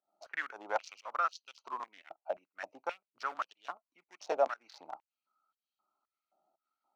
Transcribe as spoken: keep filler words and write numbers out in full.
Va escriure diverses obres d'astronomia, aritmètica, geometria i potser de medicina.